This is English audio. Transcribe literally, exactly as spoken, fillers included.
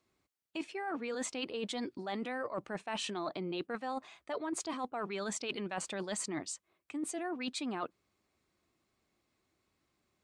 If you're a real estate agent, lender, or professional in Naperville that wants to help our real estate investor listeners, consider reaching out